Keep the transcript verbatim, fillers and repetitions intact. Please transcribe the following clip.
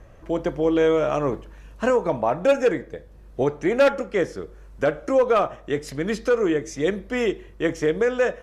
పోతే పోలే అనవచ్చు. అరే ఒక మర్డర్ జరిగితే ఓ three not two case, that ఒక X minister, ex MP, ex MLA